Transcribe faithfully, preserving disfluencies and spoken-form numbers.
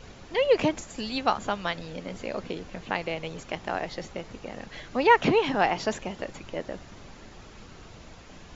No, you can just leave out some money and then say, okay, you can fly there, and then you scatter our ashes there together. Oh yeah, can we have our ashes scattered together?